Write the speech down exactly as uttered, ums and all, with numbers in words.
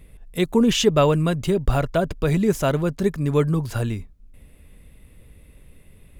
एकोणीसशे बावन्न मध्ये भारतात पहिली सार्वत्रिक निवडणूक झाली.